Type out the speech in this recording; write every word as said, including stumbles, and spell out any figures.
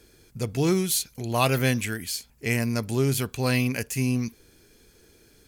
The Blues, a lot of injuries, and the Blues are playing a team